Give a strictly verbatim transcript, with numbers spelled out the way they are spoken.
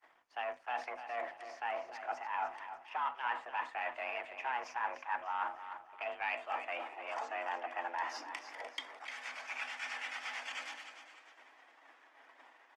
So first thing to do, say, just cut it out. Sharp knife's the best way of doing it. If you try and sand Kevlar, it goes very floppy and you'll soon end up in a mess.